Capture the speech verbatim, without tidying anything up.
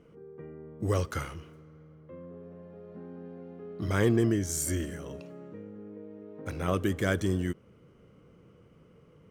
Welcome. My name is Zeal, and I'll be guiding you